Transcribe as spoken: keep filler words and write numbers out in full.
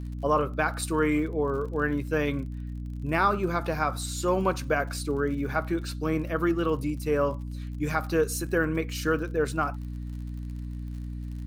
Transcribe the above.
a lot of backstory or or anything. Now you have to have so much backstory. You have to explain every little detail. You have to sit there and make sure that there's not